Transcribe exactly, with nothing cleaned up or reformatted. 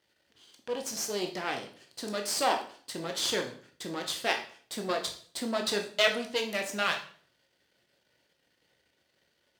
But it's a slave diet. Too much salt, too much sugar, too much fat, too much, too much of everything that's not